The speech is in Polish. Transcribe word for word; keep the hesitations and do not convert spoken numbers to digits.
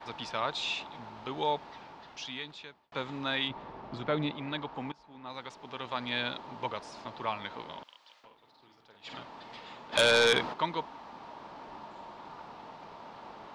zapisać, było przyjęcie pewnej zupełnie innego pomysłu na zagospodarowanie bogactw naturalnych, od których zaczęliśmy. Kongo